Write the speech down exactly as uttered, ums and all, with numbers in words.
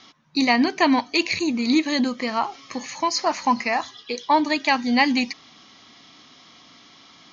Il a notamment écrit des livrets d'opéra pour François Francoeur et André Cardinal d'Etoú.